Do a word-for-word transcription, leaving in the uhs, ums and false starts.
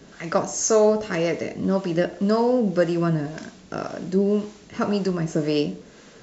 I got so tired that nobody nobody wanna uh do help me do my survey